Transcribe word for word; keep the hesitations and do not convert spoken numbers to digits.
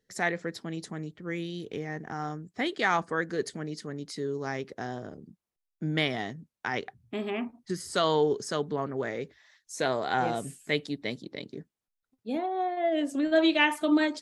excited for twenty twenty-three, and um thank y'all for a good twenty twenty-two. Like um man, I mm-hmm. just so so blown away. So um yes. thank you, thank you, thank you. Yes, we love you guys so much.